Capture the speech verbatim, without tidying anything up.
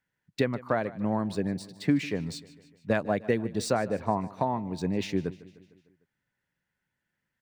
democratic norms and institutions that, like, they would decide that Hong Kong was an issue that